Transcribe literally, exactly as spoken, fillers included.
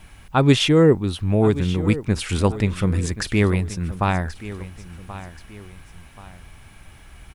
I was sure it was more than the weakness resulting from his experience in the fire.